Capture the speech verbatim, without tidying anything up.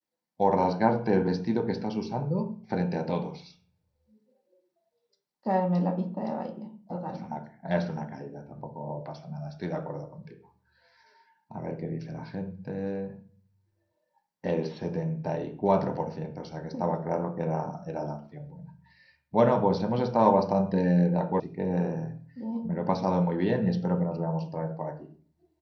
O rasgarte el vestido que estás usando frente a todos. Caerme en la pista de baile, Bueno, es una, totalmente. es una caída, tampoco pasa nada, estoy de acuerdo contigo. A ver qué dice la gente. El setenta y cuatro por ciento, o sea que estaba claro que era, era la opción buena. Bueno, pues hemos estado bastante de acuerdo, así que Bien. me lo he pasado muy bien y espero que nos veamos otra vez por aquí.